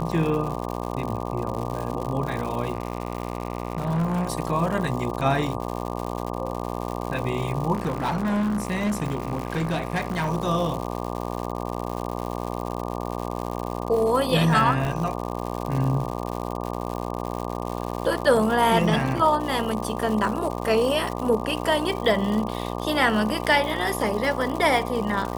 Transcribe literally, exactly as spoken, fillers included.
chưa tìm hiểu về bộ môn này rồi. Nó sẽ có rất là nhiều cây, tại vì mỗi kiểu đánh nó sẽ sử dụng một cây gậy khác nhau nữa cơ, Ủa vậy nên hả? là nó ừ, Tôi tưởng là nên đánh là gôn này mình chỉ cần đắm một cái một cái cây nhất định, khi nào mà cái cây đó nó xảy ra vấn đề thì nó